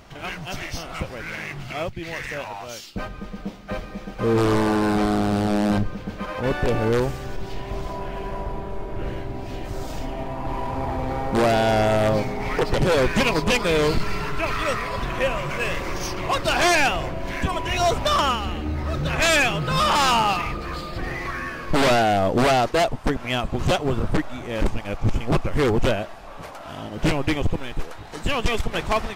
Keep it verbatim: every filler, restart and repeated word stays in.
I'm, I'm just trying to separate them. I hope he wants that effect. Uh, what the hell? Wow. What the hell? Gentlemen Dingos! Gentlemen Dingos, what the hell is this? What the hell? Gentlemen Dingos, nah! What the hell? Nah! Wow, wow, that freaked me out, folks. That was a freaky ass thing I've seen. What the hell was that? Uh, the General Dingo's coming into it. The General Dingo's coming in, coughing